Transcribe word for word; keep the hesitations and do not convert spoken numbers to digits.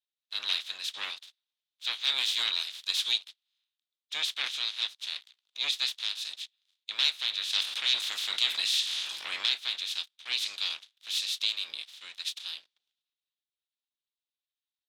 than life in this world. So how is your life this week? Do a spiritual health check. Use this passage. You might find yourself praying for forgiveness, or you might find yourself praising God for sustaining you through this time.